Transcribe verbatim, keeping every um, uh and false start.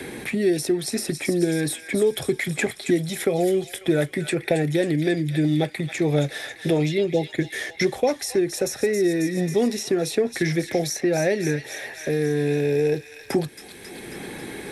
Puis euh, c'est aussi c'est une, c'est une autre culture qui est différente de la culture canadienne et même de ma culture euh, d'origine. Donc euh, je crois que, c'est, que ça serait une bonne destination, que je vais penser à elle euh, pour